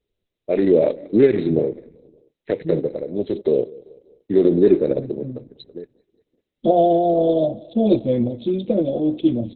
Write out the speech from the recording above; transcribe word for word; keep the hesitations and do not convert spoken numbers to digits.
あるいはウェールズのキャプテンだからもうちょっといろいろ見えるかなと思ったんですよね。ああ、そうですね。街自体が大きい街